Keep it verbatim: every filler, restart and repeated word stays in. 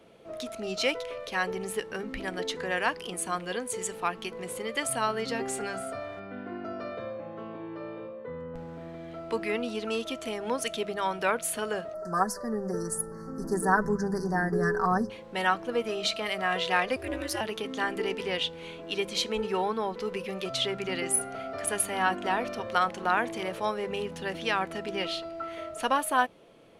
gitmeyecek, kendinizi ön plana çıkararak insanların sizi fark etmesini de sağlayacaksınız. Bugün yirmi iki Temmuz iki bin on dört Salı. Mars günündeyiz. İkizler Burcu'nda ilerleyen ay, meraklı ve değişken enerjilerle günümüzü hareketlendirebilir. İletişimin yoğun olduğu bir gün geçirebiliriz. Kısa seyahatler, toplantılar, telefon ve mail trafiği artabilir. Sabah saat